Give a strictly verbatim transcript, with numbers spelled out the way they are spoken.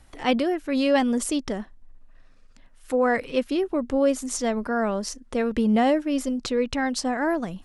I do it for you and Lisita. For if you were boys instead of girls, there would be no reason to return so early.